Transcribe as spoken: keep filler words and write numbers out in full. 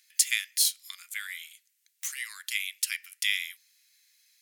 tent on a very preordained type of day.